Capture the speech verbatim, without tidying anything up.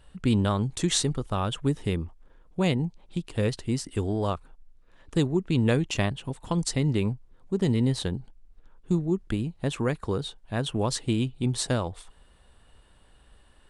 be none to sympathize with him when he cursed his ill luck. There would be no chance of contending with an innocent who would be as reckless as was he himself.